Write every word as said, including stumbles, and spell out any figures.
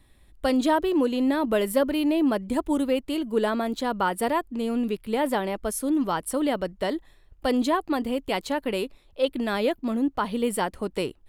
पंजाबी मुलींना बळजबरीने मध्यपूर्वेतील गुलामांच्या बाजारात नेऊन विकल्या जाण्यापासून वाचवल्याबद्दल पंजाबमध्ये त्याच्याकडे एक नायक म्हणून पाहिले जात होते.